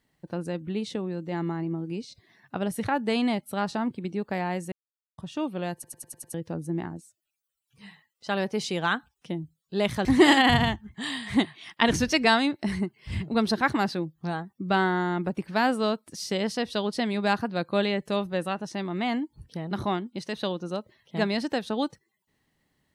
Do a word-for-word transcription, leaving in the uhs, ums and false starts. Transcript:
על זה בלי שהוא יודע מה אני מרגיש, אבל השיחה די נעצרה שם, כי בדיוק היה איזה חשוב, ולא יצא איתו על זה מאז. אפשר להיות ישירה? כן. לך על זה. אני חושבת שגם אם, הוא גם שכח משהו. בתקווה הזאת, שיש האפשרות שהם יהיו ביחד, והכל יהיה טוב בעזרת השם, אמן. נכון, יש את האפשרות הזאת. גם יש את האפשרות,